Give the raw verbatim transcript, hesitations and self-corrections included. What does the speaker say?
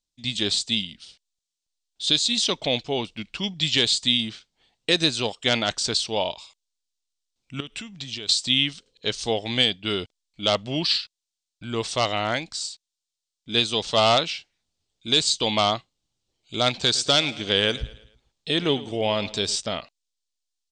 digestive. Ceci se compose du tube digestif et des organes accessoires. Le tube digestif est formé de la bouche, le pharynx, l'ésophage, l'estomac, l'intestin grêle et le gros intestin.